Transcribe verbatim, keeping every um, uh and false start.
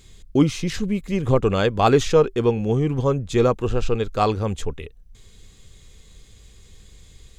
ওই শিশু বিক্রির ঘটনায় বালেশ্বর এবং ময়ূরভঞ্জ জেলা প্রশাসনের কালঘাম ছোটে